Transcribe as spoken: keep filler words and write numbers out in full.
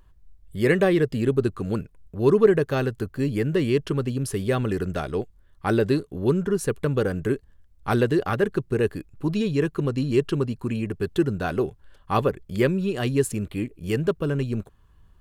இரண்டாயிரத்து இருபதுக்கு முன் ஒரு வருட காலத்துக்கு எந்த ஏற்றுமதியும் செய்யாமல் இருந்தாலோ அல்லது ஒன்று செப்டம்பர் அன்று அல்லது அதற்குப் பிறகு புதிய இறக்குமதி ஏற்றுமதி குறியீடு பெற்றிருந்தாலோ அவர் எம்இஐஎஸ் இன் கீழ் எந்தப் பலனையும்